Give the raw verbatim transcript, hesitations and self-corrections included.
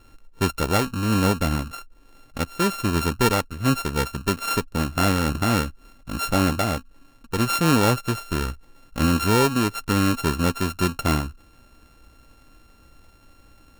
his delight knew no bounds. At first he was a bit apprehensive as the big ship went higher and higher and swung about, but he soon lost his fear and enjoyed the experience as much as did Tom.